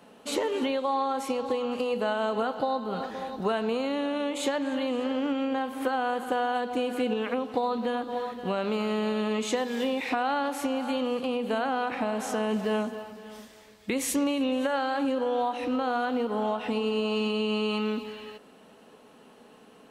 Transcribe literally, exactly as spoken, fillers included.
شر غاسق إذا وقب ومن شر النفاثات في العقد ومن شر حاسد إذا حسد. بسم الله الرحمن الرحيم.